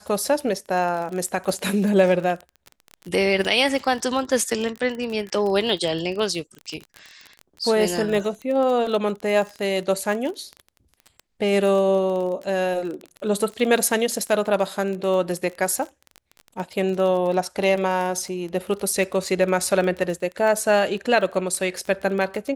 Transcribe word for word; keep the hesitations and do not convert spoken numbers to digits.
cosas me está, me está costando, la verdad. De verdad, ¿y hace cuánto montaste el emprendimiento? O bueno, ya el negocio, porque Pues el suena... negocio lo monté hace dos años, pero eh, los dos primeros años he estado trabajando desde casa, haciendo las cremas y de frutos secos y demás solamente desde casa. Y claro, como soy experta en marketing,